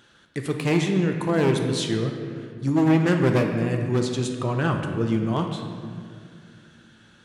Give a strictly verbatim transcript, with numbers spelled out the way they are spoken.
If occasion requires, monsieur, you will remember that man who has just gone out, will you not?